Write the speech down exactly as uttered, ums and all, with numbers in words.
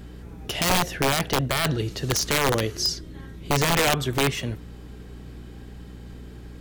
Kenneth reacted badly to the steroids. He's under observation.